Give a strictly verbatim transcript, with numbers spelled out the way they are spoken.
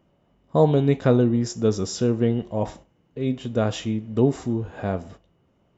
How Many Calories Does A Serving of Agedashi Dofu Have